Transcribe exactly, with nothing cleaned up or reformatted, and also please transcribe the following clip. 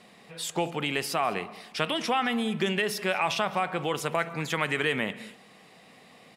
scopurile sale. Și atunci oamenii gândesc că așa fac, că vor să facă, cum ziceam mai devreme,